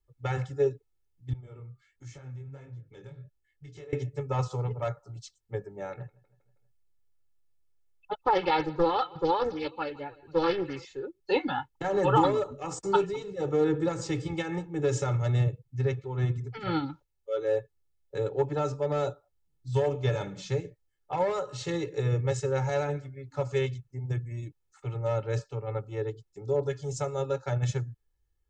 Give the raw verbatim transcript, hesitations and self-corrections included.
Belki de bilmiyorum, üşendiğimden gitmedim. Bir kere gittim, daha sonra bıraktım, hiç gitmedim yani. Yapay geldi. Doğa, doğa mı yapay geldi? Doğa yürüyüşü değil mi? Yani Doğru doğa anladım. aslında değil de böyle biraz çekingenlik mi desem, hani direkt oraya gidip Hmm. böyle e, o biraz bana zor gelen bir şey. Ama şey e, mesela herhangi bir kafeye gittiğimde, bir fırına, restorana, bir yere gittiğimde oradaki insanlarla kaynaşabiliyorum.